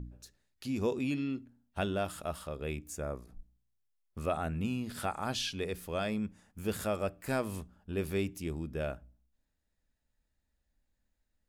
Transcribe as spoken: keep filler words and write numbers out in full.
כי הואיל הלך אחרי צו. ואני חעש לאפרים, וחרקב לבית יהודה.